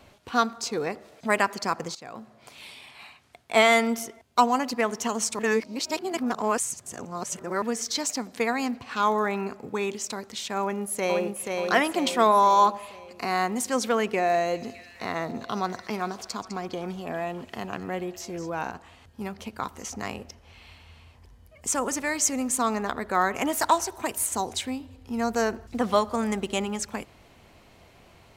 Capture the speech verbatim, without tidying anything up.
pump to it right off the top of the show. And I wanted to be able to tell a story. It was just a very empowering way to start the show and say, I'm in control, and this feels really good, and I'm on, the, you know, I'm at the top of my game here, and, and I'm ready to, uh, you know, kick off this night. So it was a very soothing song in that regard, and it's also quite sultry. You know, the the vocal in the beginning is quite